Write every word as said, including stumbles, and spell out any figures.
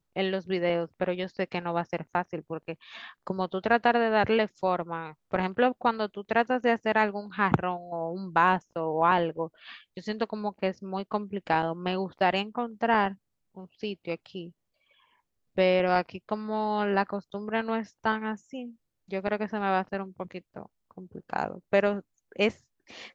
en los videos, pero yo sé que no va a ser fácil porque como tú tratar de darle forma, por ejemplo, cuando tú tratas de hacer algún jarrón o un vaso o algo, yo siento como que es muy complicado. Me gustaría encontrar un sitio aquí, pero aquí como la costumbre no es tan así, yo creo que se me va a hacer un poquito complicado, pero es,